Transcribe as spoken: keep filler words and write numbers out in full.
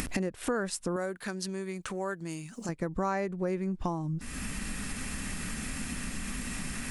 And at first, the road comes moving toward me like a bride waving palms.